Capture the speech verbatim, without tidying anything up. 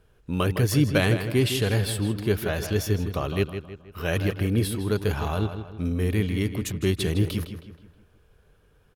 مرکزی بینک کے شرح سود کے فیصلے سے متعلق غیر یقینی صورتحال میرے لیے کچھ بے چینی کی